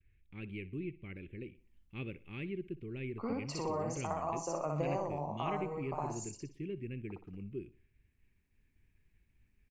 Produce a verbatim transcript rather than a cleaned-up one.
ஆகிய டூயட் பாடல்களை அவர் ஆயிரத்து தொள்ளாயிரத்து எண்பத்தி ஒன்றாம் ஆண்டு தனக்கு மாரடைப்பு ஏற்படுவதற்கு சில தினங்களுக்கு முன்பு